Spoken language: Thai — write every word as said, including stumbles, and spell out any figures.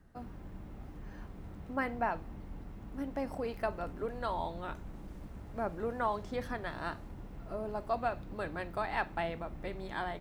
มันแบบมันไปคุยกับแบบรุ่นน้องอะแบบรุ่นน้องที่คณะเออแล้วก็แบบเหมือนมันก็แอบไปแบบไปมีอะไร